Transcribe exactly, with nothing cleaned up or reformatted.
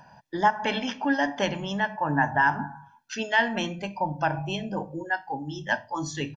La película termina con Adam finalmente compartiendo una comida con su